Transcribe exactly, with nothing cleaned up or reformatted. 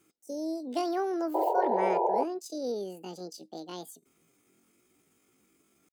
que ganhou um novo formato. Antes da gente pegar esse